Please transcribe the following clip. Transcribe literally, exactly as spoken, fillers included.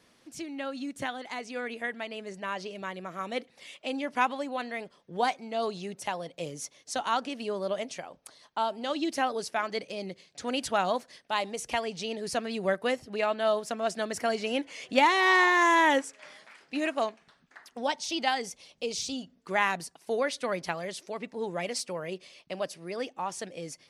To Know You Tell It. As you already heard, my name is Najee Imani Muhammad, and you're probably wondering what Know You Tell It is. So I'll give you a little intro. Uh, Know You Tell It was founded in twenty twelve by Miss Kelly Jean, who some of you work with. We all know, some of us know Miss Kelly Jean. Yes! Beautiful. What she does is she grabs four storytellers, four people who write a story, and what's really awesome is